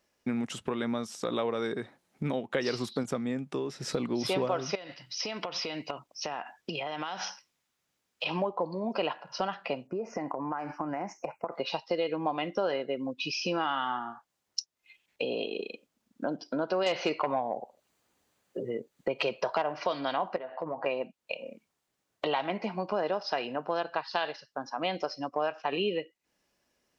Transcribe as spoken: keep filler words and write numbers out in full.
tienen muchos problemas a la hora de no callar sus pensamientos, es algo usual. cien por ciento, cien por ciento. O sea, y además es muy común que las personas que empiecen con mindfulness es porque ya estén en un momento de, de muchísima, eh, no, no te voy a decir como de, de que tocaron fondo, ¿no? Pero es como que eh, la mente es muy poderosa y no poder callar esos pensamientos y no poder salir